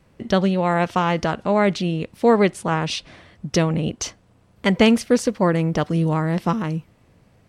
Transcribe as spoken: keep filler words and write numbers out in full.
wrfi.org forward slash donate. And thanks for supporting W R F I.